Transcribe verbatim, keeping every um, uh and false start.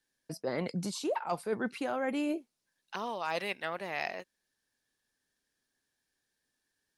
husband. Did she outfit repeat already? Oh, I didn't know that.